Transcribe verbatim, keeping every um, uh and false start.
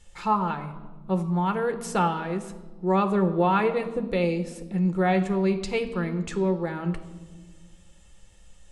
Pie, of moderate size, rather wide at the base and gradually tapering to a round.